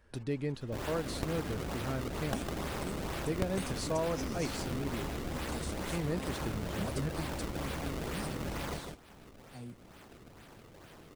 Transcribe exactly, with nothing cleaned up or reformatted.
to dig into the hard snowdrift behind the camp. They got into solid ice immediately, became interested in the job, and had been